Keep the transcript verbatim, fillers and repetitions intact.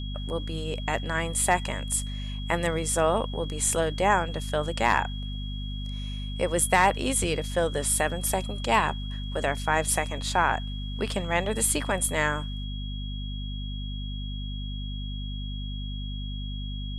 will be at nine seconds, and the result will be slowed down to fill the gap. It was that easy to fill this seven second gap with our five second shot. We can render the sequence now.